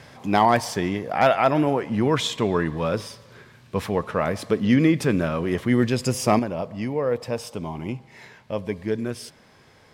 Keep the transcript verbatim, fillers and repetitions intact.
Now I see. I, I don't know what your story was before Christ, but you need to know, if we were just to sum it up, you are a testimony of the goodness